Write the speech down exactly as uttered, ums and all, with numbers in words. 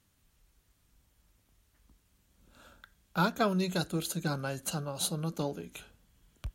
A gawn ni gadw'r teganau tan nos y Nadolig.